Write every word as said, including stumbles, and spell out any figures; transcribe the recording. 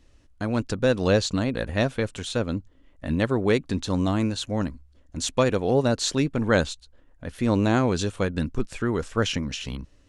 I went to bed last night at half after seven and never waked until nine this morning. In spite of all that sleep and rest, I feel now as if I'd been put through a threshing machine.